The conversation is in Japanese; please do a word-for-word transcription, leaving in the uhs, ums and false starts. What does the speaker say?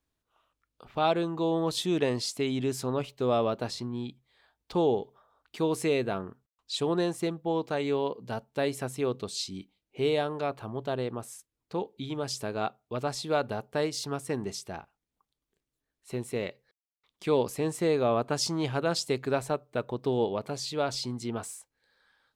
ファールンゴンを修練しているその人は私に、党、共青団、少年先鋒隊を脱退させようとし、平安が保たれます、と言いましたが、私は脱退しませんでした。先生、今日先生が私に話してくださったことを私は信じます。